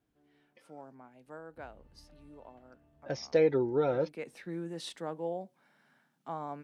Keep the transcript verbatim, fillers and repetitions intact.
For my Virgos, you are uh, a state of rust. You get through the struggle. Um,